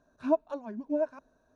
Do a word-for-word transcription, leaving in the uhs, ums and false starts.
ครับ อร่อยมาก ๆ ครับ